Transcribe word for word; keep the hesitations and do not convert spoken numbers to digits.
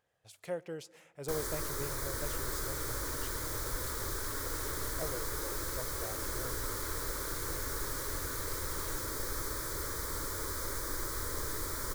Characters, as always, thanks for being here. Thanks for listening. All right, everybody, welcome back here.